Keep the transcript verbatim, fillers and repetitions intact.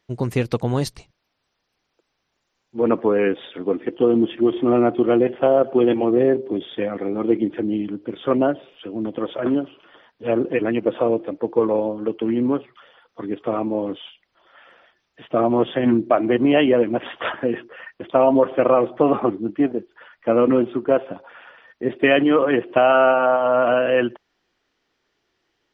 un concierto como este? Bueno, pues el concierto de Músicos en la Naturaleza puede mover pues alrededor de quince mil personas, según otros años. Ya el, el año pasado tampoco lo, lo tuvimos porque estábamos estábamos en pandemia y además estábamos cerrados todos, ¿me entiendes? Cada uno en su casa. Este año está el